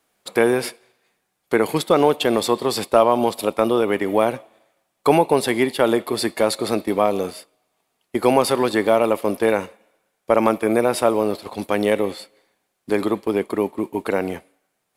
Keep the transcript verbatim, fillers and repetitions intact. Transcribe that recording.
ustedes, pero justo anoche nosotros estábamos tratando de averiguar cómo conseguir chalecos y cascos antibalas y cómo hacerlos llegar a la frontera para mantener a salvo a nuestros compañeros del grupo de Kruk, Ucrania.